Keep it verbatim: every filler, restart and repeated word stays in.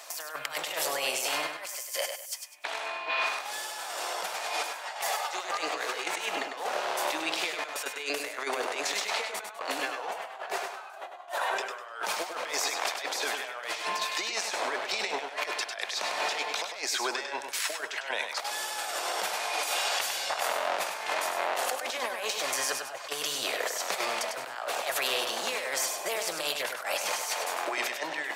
are a bunch of lazy narcissists. Do I think we're lazy? No. Do we care about the things that everyone thinks we should care about? No. There are four basic types of generations. These repeating archetypes take place within four turnings. Four generations is about eighty years, and about every eighty years, there's a major crisis. We've entered